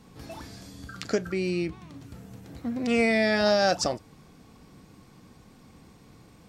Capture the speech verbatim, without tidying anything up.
Could be... Yeah, that sounds...